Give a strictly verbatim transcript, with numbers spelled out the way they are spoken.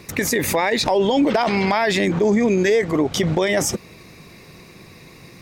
que se faz ao longo da margem do Rio Negro, que banha